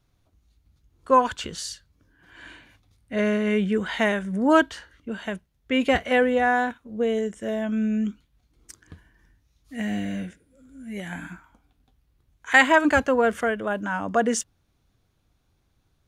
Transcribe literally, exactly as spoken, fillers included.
gorgeous. Uh, you have wood, you have bigger area with um, uh, yeah, I haven't got the word for it right now, but it's